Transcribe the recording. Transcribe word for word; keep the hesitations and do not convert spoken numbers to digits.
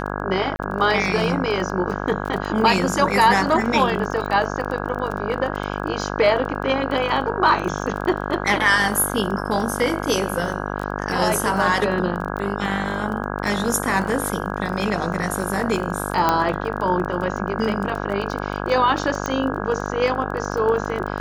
né? Mais é. ganho mesmo. Mas mesmo, no seu caso exatamente. Não foi. No seu caso você foi promovida e espero que tenha ganhado mais. Ah, sim, com certeza. Ai, o salário foi uma ajustada, sim, para melhor, graças a Deus. Ah, que bom. Então vai seguir bem hum. para frente. Eu acho assim, você é uma pessoa assim,